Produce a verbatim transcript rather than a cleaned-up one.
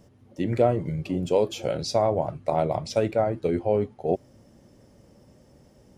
點解唔見左長沙灣大南西街對開嗰